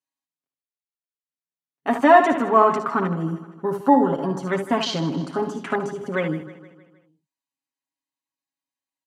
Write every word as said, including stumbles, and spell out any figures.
A third of the world economy will fall into recession in twenty twenty-three.